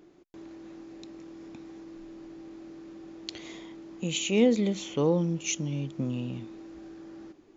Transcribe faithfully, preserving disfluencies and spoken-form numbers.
исчезли солнечные дни.